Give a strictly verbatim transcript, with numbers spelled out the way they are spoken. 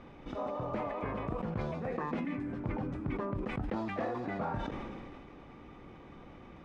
next to you, everybody.